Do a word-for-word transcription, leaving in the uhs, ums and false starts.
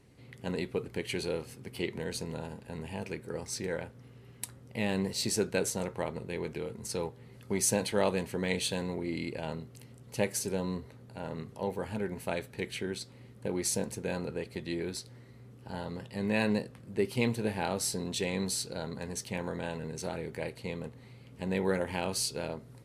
and that you put the pictures of the Cape nurse and the and the Hadley girl, Sierra. And she said that's not a problem, that they would do it. And so we sent her all the information. We um, texted them um, over one hundred five pictures that we sent to them that they could use. Um, and then they came to the house, and James um, and his cameraman and his audio guy came, and, and they were at our house uh,